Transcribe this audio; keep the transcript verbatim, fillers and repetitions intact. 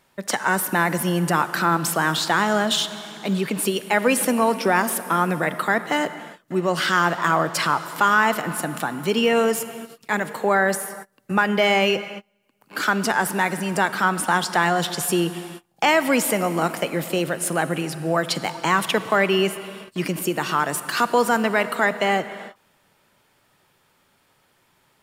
to usmagazine.com slash stylish, and you can see every single dress on the red carpet. We will have our top five and some fun videos. And of course, Monday, come to usmagazine.com slash stylish to see every single look that your favorite celebrities wore to the after parties. You can see the hottest couples on the red carpet.